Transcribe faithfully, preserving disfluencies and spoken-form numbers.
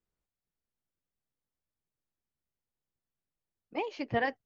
ماشي تلات.